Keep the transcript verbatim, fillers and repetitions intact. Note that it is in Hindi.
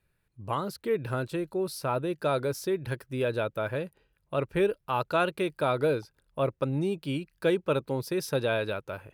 बाँस के ढाँचे को सादे कागज़ से ढक दिया जाता है और फिर आकार के कागज़ और पन्नी की कई परतों से सजाया जाता है।